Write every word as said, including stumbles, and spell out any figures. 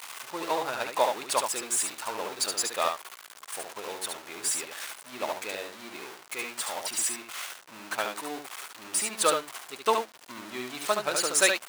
蓬佩奧係喺國會作證時透露呢個信息㗎。蓬佩奧仲表示，伊朗嘅醫療基礎設施唔強固、唔先進，亦都唔願意分享信息。